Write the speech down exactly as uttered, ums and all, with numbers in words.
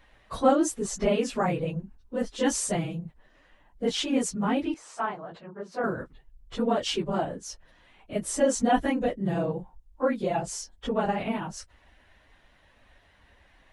close this day's writing with just saying that she is mighty silent and reserved to what she was, and says nothing but no or yes to what I ask.